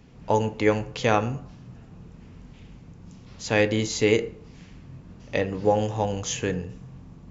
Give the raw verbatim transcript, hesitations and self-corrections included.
Ong Tiong Khiam, Saiedah Said and Wong Hong Suen.